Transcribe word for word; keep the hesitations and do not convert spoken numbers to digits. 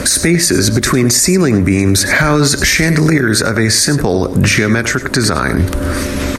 Spaces between ceiling beams house chandeliers of a simple, geometric design.